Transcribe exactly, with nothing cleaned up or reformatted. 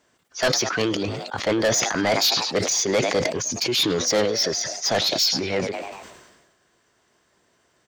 Subsequently, offenders are matched with selected institutional services such as rehab.